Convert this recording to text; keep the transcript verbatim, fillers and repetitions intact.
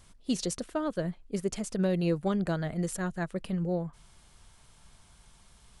He's just a father, is the testimony of one gunner in the South African War.